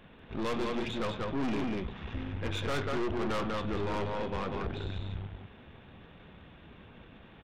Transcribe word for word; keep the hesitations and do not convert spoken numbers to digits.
loving yourself fully, and start to open up to the love of others.